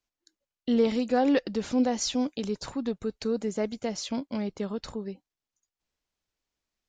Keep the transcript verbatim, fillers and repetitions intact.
Les rigoles de fondations et les trous de poteaux des habitations ont été retrouvés.